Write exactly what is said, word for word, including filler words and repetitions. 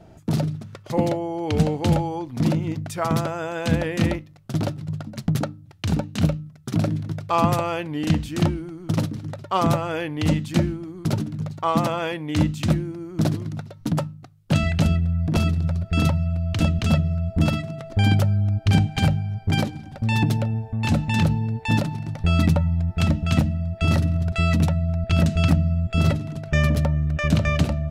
Hold me tight. I need you, I need you, I need you.